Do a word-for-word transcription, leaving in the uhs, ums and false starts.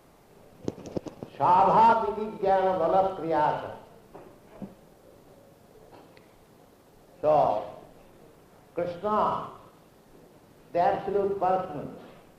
स्वाभाविक ज्ञान बल क्रियात so Krishna, the absolute person,